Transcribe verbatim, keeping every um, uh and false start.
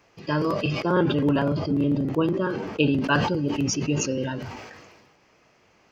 Estado estaban regulados teniendo en cuenta el impacto del principio federal.